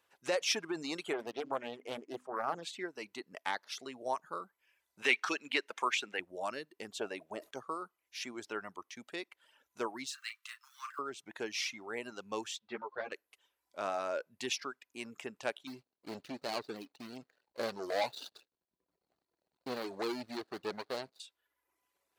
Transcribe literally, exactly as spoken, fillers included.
that should have been the indicator they didn't want her. And if we're honest here, they didn't actually want her. They couldn't get the person they wanted, and so they went to her. She was their number two pick. The reason they didn't want her is because she ran in the most Democratic uh, district in Kentucky in two thousand eighteen and lost in a wave year for Democrats.